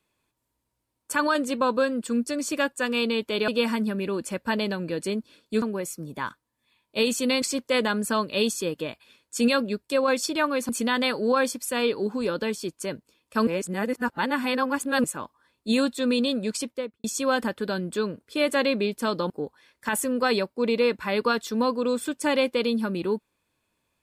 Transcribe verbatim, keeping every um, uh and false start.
창원지법은 중증 시각장애인을 때리게 한 혐의로 재판에 넘겨진 선고했습니다. A씨는 육십 대 남성 A씨에게 징역 육 개월 실형을 선 지난해 오월 십사일 오후 여덟 시쯤 경기도에서 만화해넘가스면서 이웃 주민인 육십 대 B씨와 다투던 중 피해자를 밀쳐 넘고 가슴과 옆구리를 발과 주먹으로 수차례 때린 혐의로